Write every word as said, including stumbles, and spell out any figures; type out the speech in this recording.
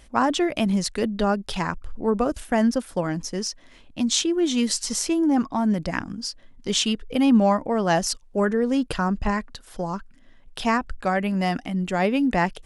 Roger and his good dog Cap were both friends of Florence's, and she was used to seeing them on the downs, the sheep in a more or less orderly, compact flock, Cap guarding them and driving back